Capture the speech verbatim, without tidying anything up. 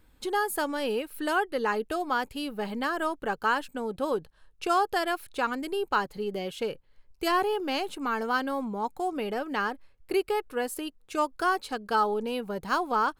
સાંજના સમયે ફ્લડ લાઈટોમાંથી વહેનારો પ્રકાશનો ધોધ ચોતરફ ચાંદની પાથરી દેશે ત્યારે મેચ માણવાનો મોકો મેળવનાર ક્રિકેટ રસિક ચોગ્ગા છગ્ગાઓને વધાવવા